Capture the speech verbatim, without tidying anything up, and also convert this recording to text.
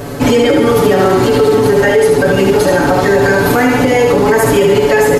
Tiene unos diamantitos, unos detalles súper lindos en la parte de acá del frente, como unas piedritas